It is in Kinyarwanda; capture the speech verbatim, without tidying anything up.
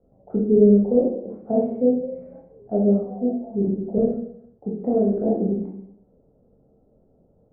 kugira ngo ufashe abahugurwa gutanga